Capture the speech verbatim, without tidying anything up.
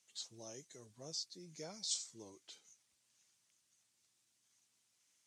Like a rusty gas float.